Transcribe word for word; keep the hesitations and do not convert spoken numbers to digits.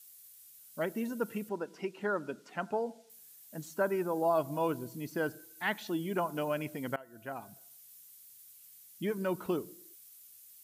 Right? These are the people that take care of the temple and study the law of Moses. And he says, actually, you don't know anything about your job. You have no clue.